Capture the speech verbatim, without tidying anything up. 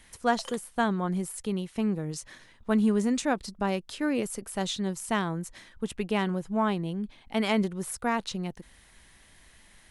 fleshless thumb on his skinny fingers, when he was interrupted by a curious succession of sounds which began with whining and ended with scratching at the